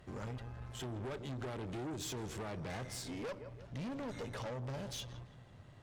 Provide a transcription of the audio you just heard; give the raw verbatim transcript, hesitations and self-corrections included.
right? So what you gotta do is serve fried bats? Yep. Do you know what they call bats?